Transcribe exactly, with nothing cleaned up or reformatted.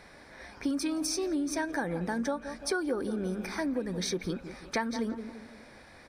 平均七名香港人当中就有一名看过那个视频。张智霖。